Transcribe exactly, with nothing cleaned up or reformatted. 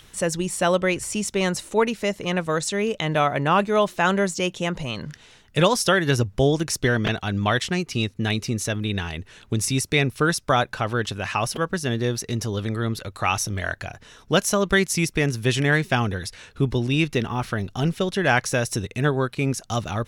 as we celebrate C-SPAN's forty-fifth anniversary and our inaugural Founders Day campaign. It all started as a bold experiment on March nineteenth, nineteen seventy-nine, when C-SPAN first brought coverage of the House of Representatives into living rooms across America. Let's celebrate C-SPAN's visionary founders who believed in offering unfiltered access to the inner workings of our